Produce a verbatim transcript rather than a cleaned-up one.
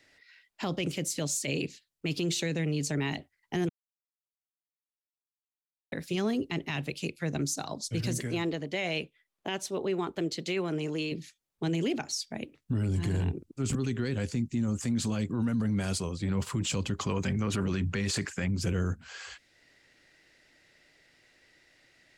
helping kids feel safe, making sure their needs are met, and then they're feeling and advocate for themselves. Because at the end of the day, that's what we want them to do when they leave when they leave us, right? Really good. Um, it was really great. I think, you know, things like remembering Maslow's, you know, food, shelter, clothing, those are really basic things that are